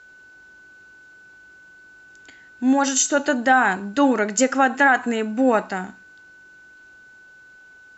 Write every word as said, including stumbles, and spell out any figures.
может что то да дура где квадратные бота